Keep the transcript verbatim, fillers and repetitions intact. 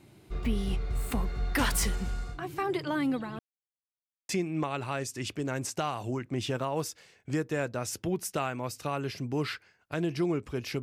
Be forgotten. I found it lying around. zehnten Mal heißt Ich bin ein Star, holt mich heraus, wird er das Bootstar im australischen Busch eine Dschungelpritsche